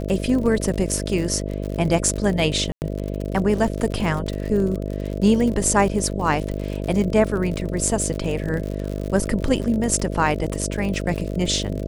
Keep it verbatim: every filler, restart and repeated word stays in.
A few words of excuse and explanation, and we left the Count, who, kneeling beside his wife and endeavoring to resuscitate her, was completely mystified at the strange recognition.